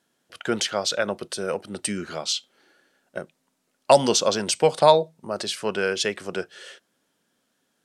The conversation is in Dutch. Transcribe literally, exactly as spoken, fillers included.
op het kunstgras en op het, uh, op het natuurgras. Uh, anders als in de sporthal, maar het is voor de, zeker voor de